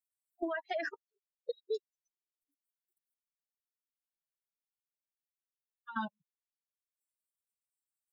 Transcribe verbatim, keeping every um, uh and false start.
Hùa theo. À.